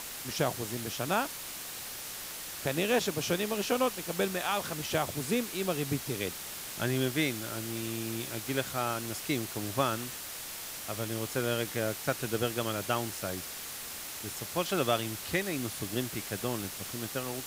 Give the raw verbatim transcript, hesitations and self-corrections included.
חמישה אחוזים בשנה. כנראה שבשנים הראשונות נקבל מעל חמישה אחוזים אם הריבית תרד. אני מבין, אני אגיד לך, אני מסכים כמובן, אבל אני רוצה לרגע קצת לדבר גם על הדאונסייד. בסופו של דבר, אם כן היינו סוגרים פיקדון לטווחים יותר ארוכים,